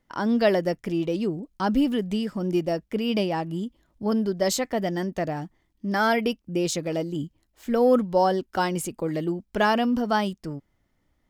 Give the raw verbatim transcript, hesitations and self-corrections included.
ಅಂಗಳದ ಕ್ರೀಡೆಯು ಅಭಿವೃದ್ಧಿ ಹೊಂದಿದ ಕ್ರೀಡೆಯಾಗಿ ಒಂದು ದಶಕದ ನಂತರ ನಾರ್ಡಿಕ್ ದೇಶಗಳಲ್ಲಿ ಫ್ಲೋರ್‌ಬಾಲ್ ಕಾಣಿಸಿಕೊಳ್ಳಲು ಪ್ರಾರಂಭವಾಯಿತು.